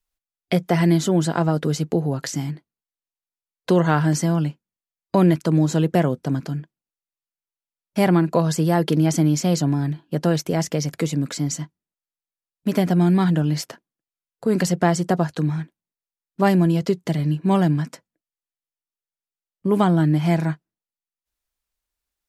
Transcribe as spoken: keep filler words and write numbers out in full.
että hänen suunsa avautuisi puhuakseen. Turhaahan se oli. Onnettomuus oli peruuttamaton. Herman kohosi jäykin jäseniin seisomaan ja toisti äskeiset kysymyksensä. Miten tämä on mahdollista? Kuinka se pääsi tapahtumaan? Vaimoni ja tyttäreni, molemmat. Luvallanne, herra.